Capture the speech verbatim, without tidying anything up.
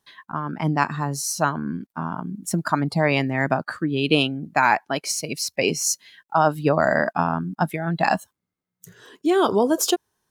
Um, and that has some um, some commentary in there about creating that like safe space of your um, of your own death. Yeah, well, let's jump